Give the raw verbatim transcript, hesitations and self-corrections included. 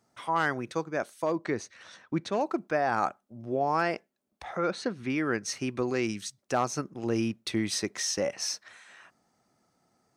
time. We talk about focus. We talk about why perseverance, he believes, doesn't lead to success.